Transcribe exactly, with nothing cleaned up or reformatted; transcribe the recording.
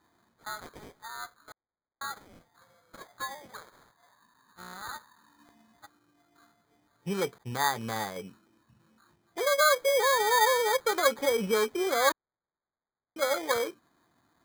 You look mad, mad. That's okay, Josie. No way.